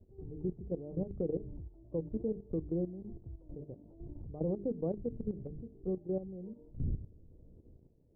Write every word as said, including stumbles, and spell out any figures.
নির্দেশিকা ব্যবহার করে কম্পিউটার প্রোগ্রামিং শেখেন। বারো বছর বয়সে তিনি বেসিক প্রোগ্রামিং